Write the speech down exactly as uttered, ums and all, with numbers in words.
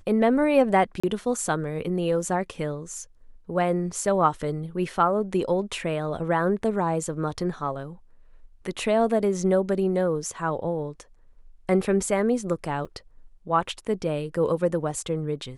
in memory of that beautiful summer in the Ozark Hills, when, so often, we followed the old trail around the rise of Mutton Hollow, the trail that is nobody knows how old, and from Sammy's lookout, watched the day go over the western ridges.